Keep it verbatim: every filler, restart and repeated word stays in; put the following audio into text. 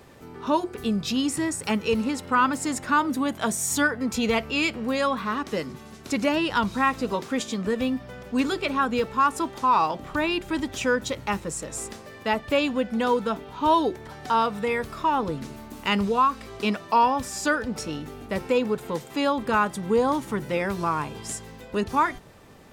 Hope in Jesus and in His promises comes with a certainty that it will happen. Today on Practical Christian Living, we look at how the Apostle Paul prayed for the church at Ephesus, that they would know the hope of their calling and walk in all certainty that they would fulfill God's will for their lives. With part